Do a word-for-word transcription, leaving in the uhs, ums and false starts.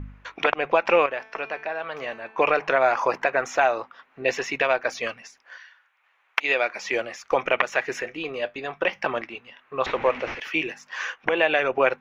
Duerme cuatro horas, trota cada mañana, corre al trabajo, está cansado, necesita vacaciones. Pide vacaciones, compra pasajes en línea, pide un préstamo en línea, no soporta hacer filas, vuela al aeropuerto.